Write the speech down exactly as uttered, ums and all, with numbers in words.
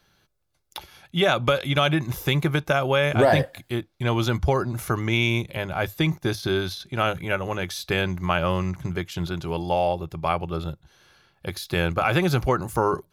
Yeah, but, you know, I didn't think of it that way. Right. I think it, you know, was important for me, and I think this is, you know, I, you know, I don't want to extend my own convictions into a law that the Bible doesn't extend, but I think it's important for